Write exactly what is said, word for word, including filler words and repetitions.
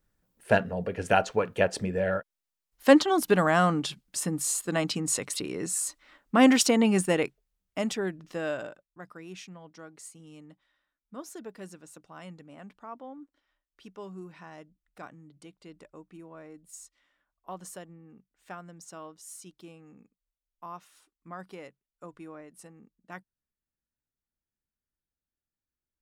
fentanyl because that's what gets me there. Fentanyl's been around since the nineteen sixties. My understanding is that it entered the recreational drug scene mostly because of a supply and demand problem. People who had gotten addicted to opioids all of a sudden found themselves seeking off-market opioids, and that